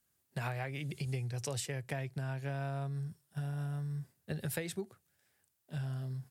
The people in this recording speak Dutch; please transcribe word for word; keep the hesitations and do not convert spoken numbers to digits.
Nou ja, ik, ik denk dat als je kijkt naar um, um, een, een Facebook... Um,